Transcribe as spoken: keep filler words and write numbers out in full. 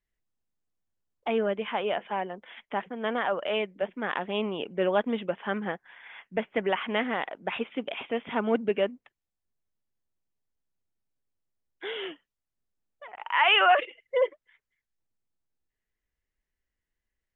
ايوه دي حقيقة فعلا. تعرف ان انا اوقات بسمع اغاني بلغات مش بفهمها، بس بلحنها بحس باحساسها موت بجد. ايوه.